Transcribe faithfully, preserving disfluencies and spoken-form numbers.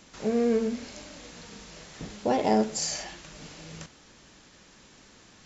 mm what else